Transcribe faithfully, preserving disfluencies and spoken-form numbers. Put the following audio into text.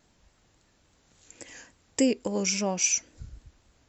ты лжешь